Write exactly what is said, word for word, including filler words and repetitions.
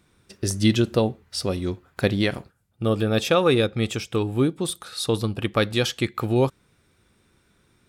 с диджитал свою карьеру. Но для начала я отмечу, что выпуск создан при поддержке Quark.